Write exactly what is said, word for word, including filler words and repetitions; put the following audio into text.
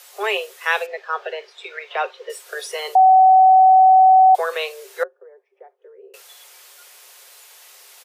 point, having the confidence to reach out to this person, forming your career trajectory.